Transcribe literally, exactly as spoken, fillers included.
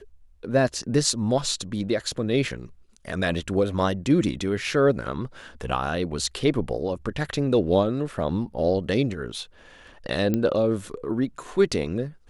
that this must be the explanation, and that it was my duty to assure them that I was capable of protecting the one from all dangers, and of requiting